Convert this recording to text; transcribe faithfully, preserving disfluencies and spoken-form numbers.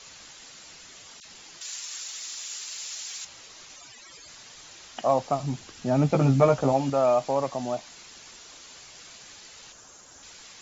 اه فاهم. يعني انت بالنسبه لك العمده هو رقم واحد.